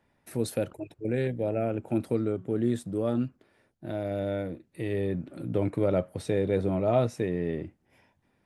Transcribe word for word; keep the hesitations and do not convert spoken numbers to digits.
Il faut se faire contrôler, voilà, le contrôle de police, douane. Euh, et donc voilà, pour ces raisons-là, c'est